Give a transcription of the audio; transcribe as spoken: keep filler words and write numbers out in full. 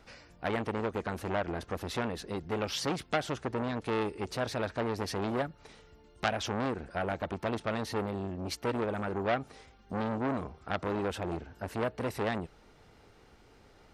hayan tenido que cancelar las procesiones. Eh, de los seis pasos que tenían que echarse a las calles de Sevilla para asumir a la capital hispalense en el misterio de la madrugada, ninguno ha podido salir. Hacía trece años.